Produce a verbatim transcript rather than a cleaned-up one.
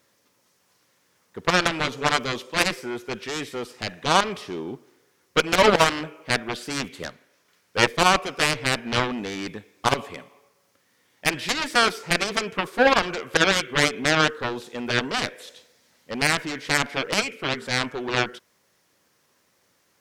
Capernaum was one of those places that Jesus had gone to, but no one had received him. They thought that they had no need of him. And Jesus had even performed very great miracles in their midst. In Matthew chapter eight, for example, we're